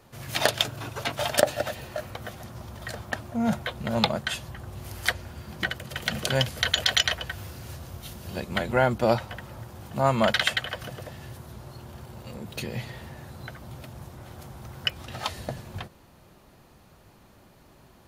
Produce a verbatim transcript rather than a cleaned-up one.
Ah, not much. Okay. Like my grandpa, not much. Okay.